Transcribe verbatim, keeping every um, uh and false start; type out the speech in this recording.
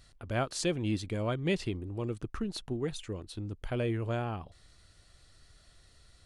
About seven years ago I met him in one of the principal restaurants in the Palais Royal.